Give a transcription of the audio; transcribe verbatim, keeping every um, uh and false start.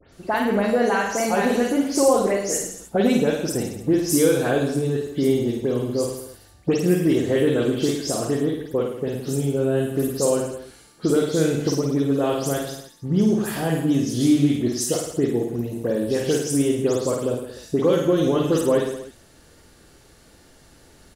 You can't remember last time I has been so aggressive. I think that's the thing. This year has been a change in terms of, definitely Head and Abhishek started it, but then Sunil Narine, Phil Salt, Sudarshan and Shubman Gill the last match, we've had these really destructive opening pairs. Yashasvi and Josh Butler, they got it going once or twice.